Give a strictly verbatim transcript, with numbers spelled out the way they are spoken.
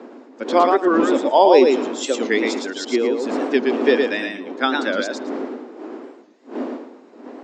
Photographers of all ages showcased their skills in the fifty-fifth Annual Contest.